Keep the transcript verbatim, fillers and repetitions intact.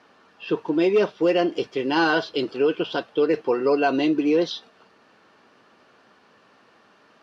Sus comedias fueran estrenadas, entre otros actores, por Lola Membrives.